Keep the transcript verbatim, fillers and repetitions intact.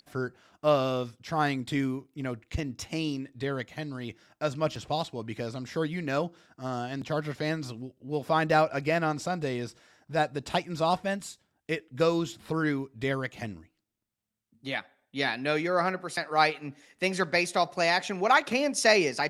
effort of trying to, you know, contain Derrick Henry as much as possible, because I'm sure you know, uh, and Charger fans w- will find out again on Sunday, is that the Titans offense, it goes through Derrick Henry. Yeah. Yeah, no, you're one hundred percent right, and things are based off play action. What I can say is I